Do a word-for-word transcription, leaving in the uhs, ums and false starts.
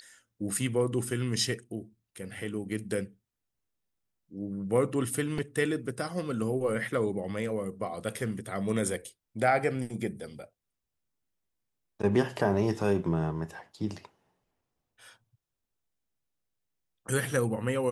وفي برضه فيلم شقه كان حلو جدا. وبرضه الفيلم التالت بتاعهم اللي هو رحلة أربعمية وأربعة ده كان بتاع منى زكي، ده عجبني جدا بقى. ده بيحكي عن ايه؟ طيب ما, ما تحكي لي. رحلة أربعمية